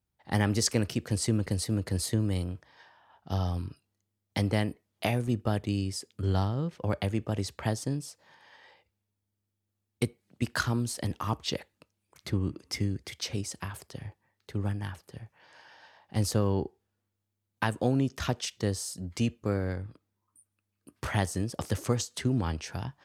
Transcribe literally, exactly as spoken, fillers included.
and I'm just going to keep consuming, consuming, consuming. Um, and then everybody's love or everybody's presence, it becomes an object to to to chase after, to run after. And so I've only touched this deeper presence of the first two mantra,